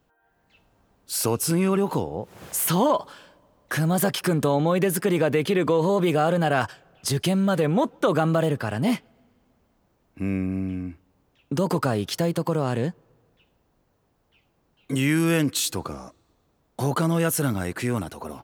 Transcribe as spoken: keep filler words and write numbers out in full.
卒業旅行？そう、熊崎くんと思い出作りができるご褒美があるなら受験までもっと頑張れるからね。うーん。どこか行きたいところある？遊園地とか他のやつらが行くようなところ。